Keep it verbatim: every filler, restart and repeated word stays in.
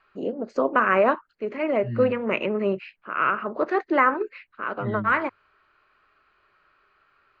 diễn một số bài á, thì thấy là cư Ừm. dân mạng thì họ hổng có thích lắm, họ còn nói Ừm. là